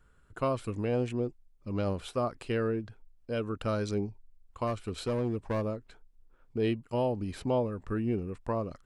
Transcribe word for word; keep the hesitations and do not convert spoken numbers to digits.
cost of management, amount of stock carried, advertising, cost of selling the product may all be smaller per unit of product.